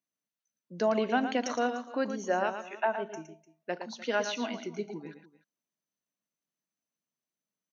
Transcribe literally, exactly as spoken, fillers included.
Dans les vingt-quatre heures, Gaudissart fut arrêté. La conspiration était découverte.